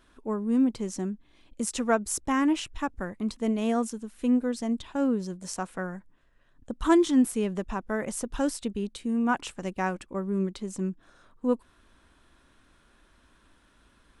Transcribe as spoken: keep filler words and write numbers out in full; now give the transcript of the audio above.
or rheumatism is to rub Spanish pepper into the nails of the fingers and toes of the sufferer. The pungency of the pepper is supposed to be too much for the gout or rheumatism, who